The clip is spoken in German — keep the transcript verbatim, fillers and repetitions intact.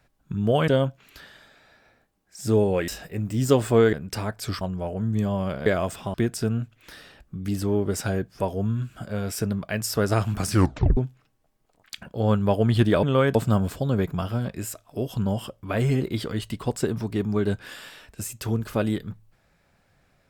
Moin. So, in dieser Folge einen Tag zu schauen, warum wir eher auf Hardbit sind. Wieso, weshalb, warum. Äh, es sind ein, zwei Sachen passiert. Und warum ich hier die Aufnahme vorneweg mache, ist auch noch, weil ich euch die kurze Info geben wollte, dass die Tonqualität ein